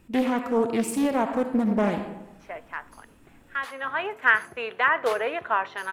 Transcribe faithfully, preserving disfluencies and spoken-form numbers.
بی‌حق و ارسی راپورت منبای شرکت کنید. هزینه‌های تحصیل در دوره کارشناسی